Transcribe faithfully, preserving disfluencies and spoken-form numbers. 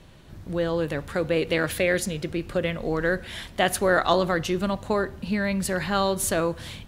will or their probate, their affairs need to be put in order. That's where all of our juvenile court hearings are held. So